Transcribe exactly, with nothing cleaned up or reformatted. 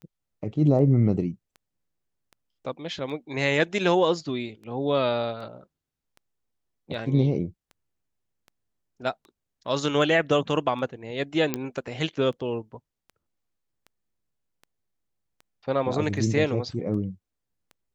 اكيد لعيب من مدريد. طب مش ممكن نهائيات دي اللي هو قصده ايه اللي هو اكيد يعني؟ نهائي. لا، قصده ان هو لعب دوري ابطال اوروبا عامه. النهائيات دي يعني ان انت تاهلت دوري ابطال اوروبا. فانا ما لا اظن اظن دي انت كريستيانو حاسبها مثلا. كتير قوي.